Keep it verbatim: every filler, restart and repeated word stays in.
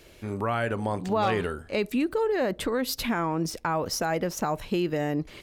and ride a month well, later. If you go to tourist towns outside of South Haven,